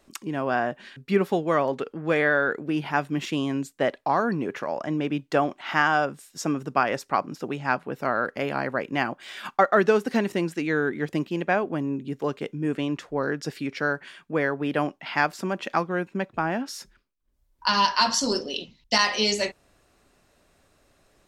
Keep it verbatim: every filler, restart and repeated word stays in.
you know, a beautiful world where we have machines that are neutral and maybe don't have some of the bias problems that we have with our A I right now. Are are those the kind of things that you're you're thinking about when you look at moving towards a future where we don't have so much algorithmic bias? Uh, absolutely. That is a